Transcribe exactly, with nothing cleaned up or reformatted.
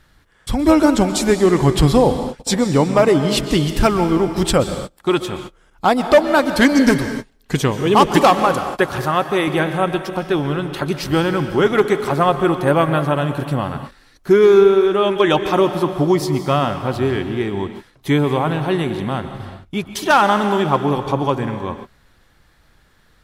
성별 간 정치 대결을 거쳐서 지금 연말에 이십 대 이탈론으로 구체화돼요. 그렇죠. 아니 떡락이 됐는데도. 그죠. 왜냐면 앞뒤가 그, 안 맞아. 그때 가상화폐 얘기한 사람들 쭉 할 때 보면은 자기 주변에는 왜 그렇게 가상화폐로 대박난 사람이 그렇게 많아. 그런 걸 옆 바로 옆에서 보고 있으니까 사실 이게 뭐 뒤에서도 하는 할 얘기지만 이 투자 안 하는 놈이 바보가 바보가 되는 거.